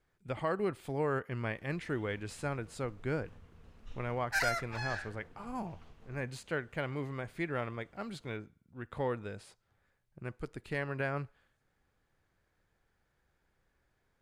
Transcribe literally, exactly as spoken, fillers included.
The hardwood floor in my entryway just sounded so good. When I walked back in the house, I was like, oh. And I just started kind of moving my feet around. I'm like, I'm just going to record this. And I put the camera down.